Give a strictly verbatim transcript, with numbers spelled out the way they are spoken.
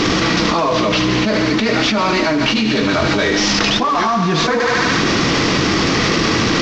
Oh, look, get Charlie and keep him in a place. What have you said?